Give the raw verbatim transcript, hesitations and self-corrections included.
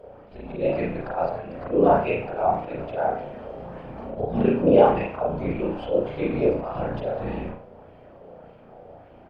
लेकिन विकास खुला के काम के चार्ज वो दुनिया में अब भी लोग सोच के लिए बाहर जाते हैं